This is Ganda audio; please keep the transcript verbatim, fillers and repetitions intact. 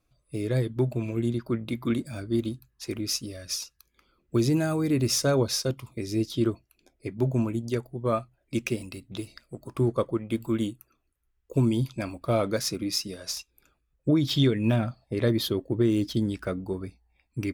era ebbugumu liri ku diguli abiri Celsius. We zinaaweerera essaawa ssatu ez'ekiro, ebbugumu lijja kuba likendedde okutuuka ku diguli kkumi na mukaaga Celsius. Wiiki yonna erabise okuba ey'ekinnyikaggobe,